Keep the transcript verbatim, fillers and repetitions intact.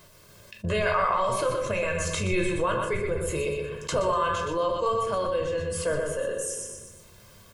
There are also plans to use one frequency to launch local television services.